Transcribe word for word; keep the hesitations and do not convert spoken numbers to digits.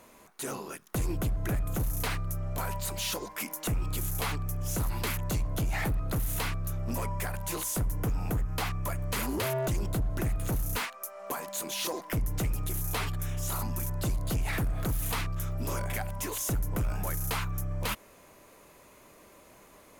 Делай деньги, блять, в факт. Пальцем щелкай деньги в банк. Самый дикий, это факт. Мой гордился бы мой папа. Делай деньги, блять, в факт. Пальцем щелкай деньги в банк. Самый дикий, это факт. Мой гордился бы мой папа.